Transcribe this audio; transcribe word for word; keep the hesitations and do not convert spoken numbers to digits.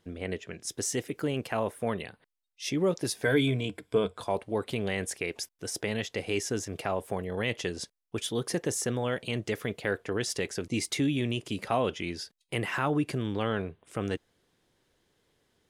management, specifically in California. She wrote this very unique book called Working Landscapes, The Spanish Dehesas and California Ranches, which looks at the similar and different characteristics of these two unique ecologies and how we can learn from the